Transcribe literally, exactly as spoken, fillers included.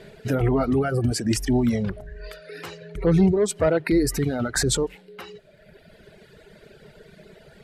de los lugares donde se distribuyen los libros para que estén al acceso